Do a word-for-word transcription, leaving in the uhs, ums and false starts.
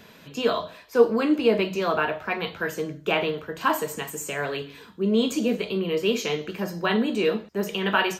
deal. So it wouldn't be a big deal about a pregnant person getting pertussis necessarily. We need to give the immunization because when we do, those antibodies